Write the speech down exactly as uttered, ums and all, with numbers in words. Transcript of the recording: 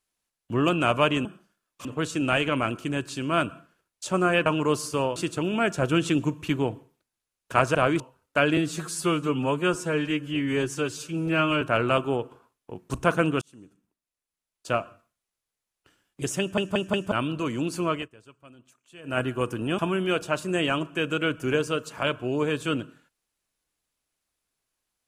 물론 나발이 훨씬 나이가 많긴 했지만 천하의 당으로서 정말 자존심 굽히고 가자 다윗 딸린 식솔들 먹여 살리기 위해서 식량을 달라고 부탁한 것입니다. 자, 이게 생팡팡팡 남도 융숭하게 대접하는 축제의 날이거든요. 하물며 자신의 양떼들을 들에서 잘 보호해준